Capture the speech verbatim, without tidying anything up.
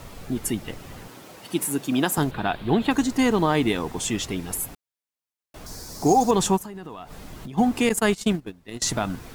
について、引き続き皆さんからよんひゃくじ程度のアイデアを募集しています。ご応募の詳細などは日本経済新聞電子版